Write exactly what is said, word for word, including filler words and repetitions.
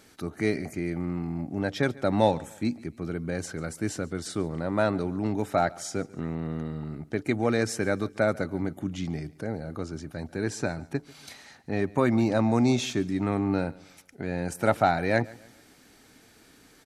che, che una certa Morfi, che potrebbe essere la stessa persona, manda un lungo fax mh, perché vuole essere adottata come cuginetta, la cosa si fa interessante, eh, poi mi ammonisce di non eh, strafare anche